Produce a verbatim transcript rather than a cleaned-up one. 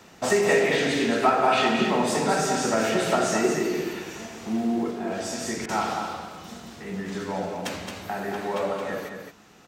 C'est quelque chose qui ne va pas chez nous, on ne sait pas si ça va juste passer ou euh, si c'est grave. Et nous devons aller voir quelqu'un.